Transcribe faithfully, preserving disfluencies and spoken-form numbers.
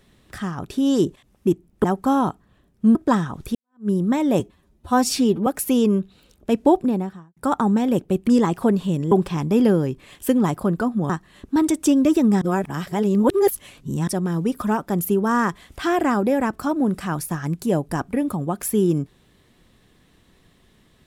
ข่าวที่ปิดแล้วก็เปล่าที่มีแม่เหล็กพอฉีดวัคซีนไปปุ๊บเนี่ยนะคะก็เอาแม่เหล็กไปมีหลายคนเห็นลงแขนได้เลยซึ่งหลายคนก็หัวมันจะจริงได้ยังไงวะอะไรงดเงยอยากจะมาวิเคราะห์กันซิว่าถ้าเราได้รับข้อมูลข่าวสารเกี่ยวกับเรื่องของวัคซีน